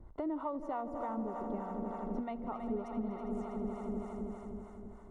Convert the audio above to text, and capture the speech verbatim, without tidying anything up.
Then a wholesale scramble began to make up for lost minutes.